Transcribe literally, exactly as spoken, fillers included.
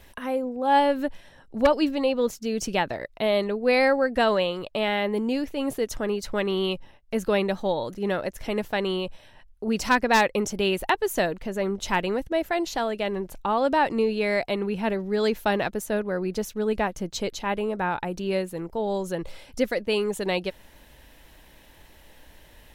I love what we've been able to do together and where we're going and the new things that twenty twenty is going to hold. You know, it's kind of funny. We talk about in today's episode, because I'm chatting with my friend Shell again, and it's all about New Year. And we had a really fun episode where we just really got to chit-chatting about ideas and goals and different things. And I get